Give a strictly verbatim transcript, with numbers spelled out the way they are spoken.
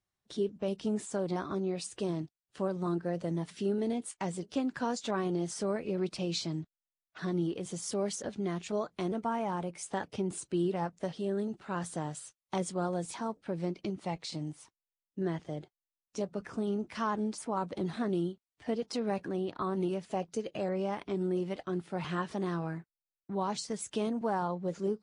Keep baking soda on your skin for longer than a few minutes as it can cause dryness or irritation. Honey is a source of natural antibiotics that can speed up the healing process, as well as help prevent infections. Method: dip a clean cotton swab in honey, put it directly on the affected area and leave it on for half an hour. Wash the skin well with lukewarm